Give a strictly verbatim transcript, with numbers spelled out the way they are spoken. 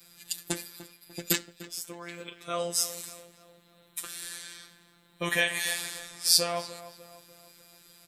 The story that it tells. Okay, so